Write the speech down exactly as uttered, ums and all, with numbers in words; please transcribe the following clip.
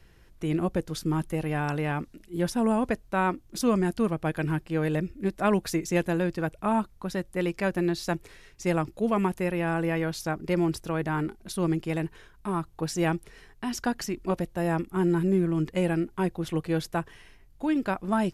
opetusmateriaalia. Jos haluaa opettaa suomea turvapaikanhakijoille, nyt aluksi sieltä löytyvät aakkoset, eli käytännössä siellä on kuvamateriaalia, jossa demonstroidaan suomen kielen aakkosia. S kaksi -opettaja Anna Nylund Eiran aikuislukiosta, kuinka vaikeaa